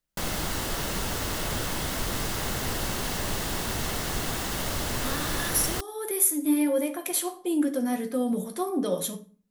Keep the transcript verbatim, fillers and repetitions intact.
ああ、そうですね。お出かけショッピングとなると、もうほとんどショッ